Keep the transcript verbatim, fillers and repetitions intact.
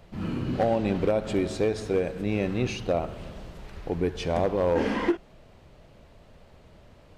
On im, braćo i sestre, nije ništa obećavao